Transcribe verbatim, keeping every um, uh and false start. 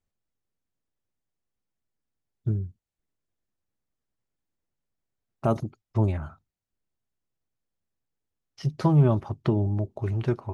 음, 나도 동이야. 식통이면 밥도 못 먹고 힘들 것